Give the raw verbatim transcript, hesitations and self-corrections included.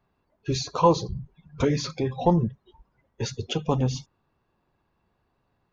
His cousin, Keisuke Honda, is a Japanese